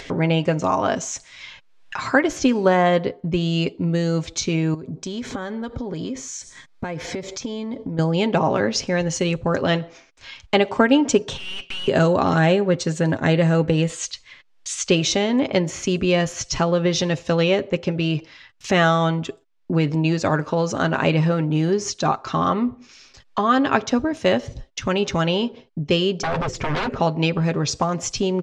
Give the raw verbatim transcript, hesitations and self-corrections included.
Renee Gonzalez. Hardesty led the move to defund the police by fifteen million dollars here in the city of Portland. And according to K B O I, which is an Idaho-based station and C B S television affiliate that can be found with news articles on idaho news dot com, on October fifth, twenty twenty, they did a story called Neighborhood Response Team